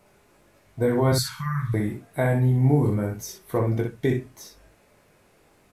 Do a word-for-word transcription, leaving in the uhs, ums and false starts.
There was hardly any movement from the pit.